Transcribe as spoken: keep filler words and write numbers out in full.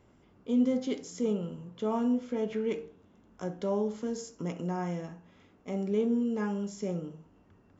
Inderjit Singh, John Frederick Adolphus Mcnair and Lim Nang Seng